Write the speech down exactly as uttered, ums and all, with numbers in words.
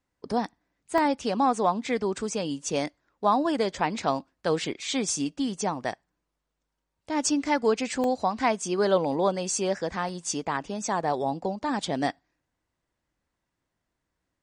段。在铁帽子王制度出现以前，王位的传承都是世袭递降的。大清开国之初，皇太极为了笼络那些和他一起打天下的王公大臣们，